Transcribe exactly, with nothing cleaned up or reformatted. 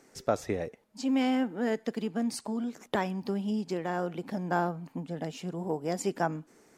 ਇਸ ਪਾਸੇ ਆਏ? ਜੀ ਮੈਂ ਤਕਰੀਬਨ ਸਕੂਲ ਟਾਈਮ ਤੋਂ ਹੀ ਜਿਹੜਾ ਉਹ ਲਿਖਣ ਦਾ ਜਿਹੜਾ ਸ਼ੁਰੂ ਹੋ ਗਿਆ ਸੀ ਕੰਮ,